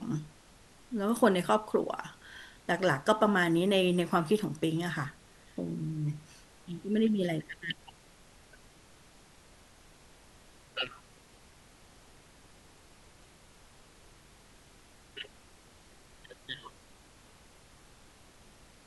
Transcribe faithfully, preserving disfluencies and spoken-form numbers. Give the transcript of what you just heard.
แล้วก็คนในครอบครัวหลักๆก็ประมาณนี้ในในความคิดของปิงอะค่ะอืมปิงก็ไม่ได้มีอะไรมาก